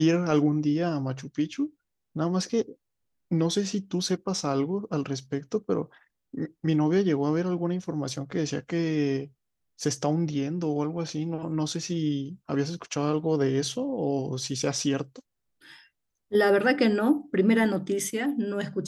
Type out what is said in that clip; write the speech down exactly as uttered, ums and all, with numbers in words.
ir algún día a Machu Picchu. Nada más que no sé si tú sepas algo al respecto, pero mi, mi novia llegó a ver alguna información que decía que se está hundiendo o algo así. No, no sé si habías escuchado algo de eso o si sea cierto. La verdad que no, primera noticia, no he escuchado